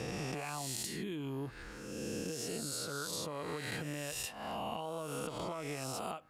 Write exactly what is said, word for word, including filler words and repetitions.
down to this insert, so it would commit all of the plugins up